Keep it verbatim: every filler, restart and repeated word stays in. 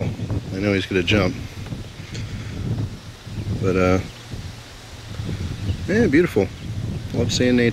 I know he's gonna jump. But uh, yeah, beautiful. Love seeing nature.